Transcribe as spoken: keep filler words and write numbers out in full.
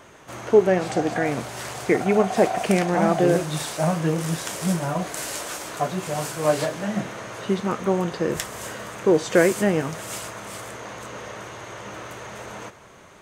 pull down to the ground. Here, you want to take the camera and I'll, I'll do, do it? Just, I'll do it, just, you know, I just want to lay that down. She's not going to. Pull straight down.